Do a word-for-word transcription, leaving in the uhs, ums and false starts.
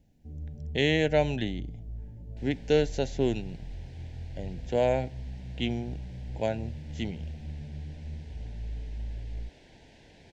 A. Ramli, Victor Sassoon, and Chua Gim Guan Jimmy.